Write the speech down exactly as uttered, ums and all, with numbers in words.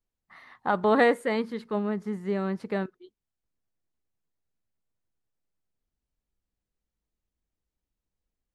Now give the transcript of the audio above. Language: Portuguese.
Aborrecentes, como diziam antigamente.